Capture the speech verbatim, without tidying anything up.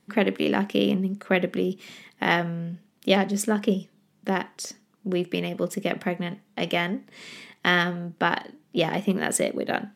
incredibly lucky and incredibly, um, yeah, just lucky that we've been able to get pregnant again. Um, but yeah, I think that's it. We're done.